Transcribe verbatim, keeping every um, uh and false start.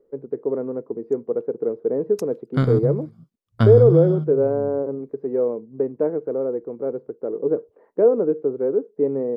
te cobran una comisión por hacer transferencias, una chiquita, uh-huh. digamos, pero uh-huh. luego te dan, qué sé yo, ventajas a la hora de comprar respecto a algo. O sea, cada una de estas redes tiene